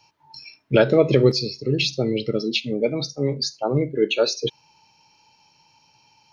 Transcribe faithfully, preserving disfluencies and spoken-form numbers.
Для этого требуется сотрудничество между различными ведомствами и странами при участии